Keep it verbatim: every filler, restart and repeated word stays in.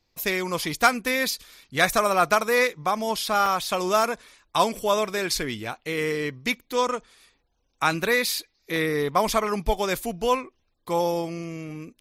Hace unos instantes y a esta hora de la tarde vamos a saludar a un jugador del Sevilla, eh, Víctor Andrés. Eh, vamos a hablar un poco de fútbol con